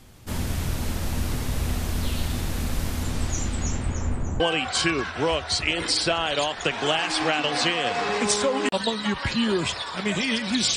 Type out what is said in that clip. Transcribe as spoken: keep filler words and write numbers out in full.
twenty-two, Brooks inside off the glass, rattles in. It's so among your peers. I mean, he, he's